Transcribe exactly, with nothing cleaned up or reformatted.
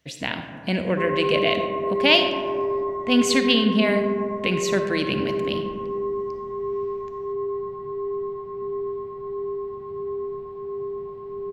now in order to get in, okay? Thanks for being here. Thanks for breathing with me.